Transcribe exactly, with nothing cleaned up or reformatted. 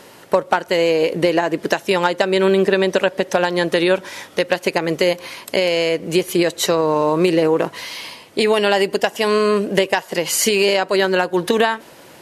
por parte de, de la Diputación. Hay también un incremento respecto al año anterior de prácticamente eh, dieciocho mil euros. Y bueno, la Diputación de Cáceres sigue apoyando la cultura.